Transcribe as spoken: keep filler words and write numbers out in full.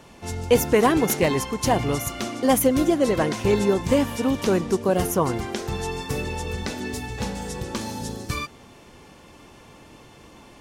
Esperamos que al escucharlos, la semilla del Evangelio dé fruto en tu corazón.